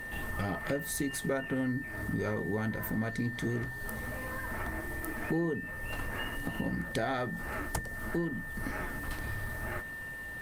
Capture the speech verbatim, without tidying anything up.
uh, F six button, we have want a formatting tool, good, home tab, good.